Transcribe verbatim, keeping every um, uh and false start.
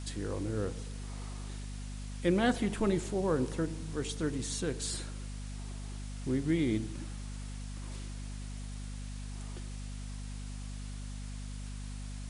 here on earth. In Matthew twenty-four and thirty, verse thirty-six, we read,